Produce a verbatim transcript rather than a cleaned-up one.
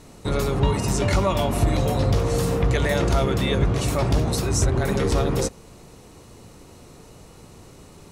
Also, wo ich diese Kameraführung gelernt habe, die ja wirklich famos ist, dann kann ich auch sagen, dass